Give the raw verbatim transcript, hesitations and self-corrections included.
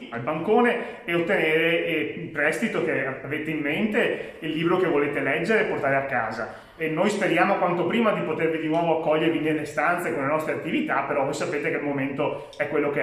al bancone e ottenere il prestito che avete in mente, il libro che volete leggere e portare a casa. E noi speriamo quanto prima di potervi di nuovo accogliervi nelle stanze con le nostre attività, però voi sapete che il momento è quello che è.